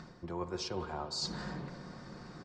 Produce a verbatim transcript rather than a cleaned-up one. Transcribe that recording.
window of the show house.